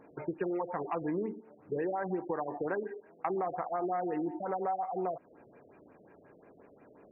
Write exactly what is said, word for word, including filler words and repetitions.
cikin watan azumi da yahe kurakurai Allah ta'ala ya yi falala Allah